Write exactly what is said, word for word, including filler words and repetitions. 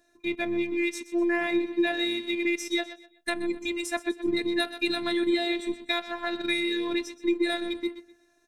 Y también es una isla de Grecia. También tiene esa peculiaridad que la mayoría de sus casas alrededor es literalmente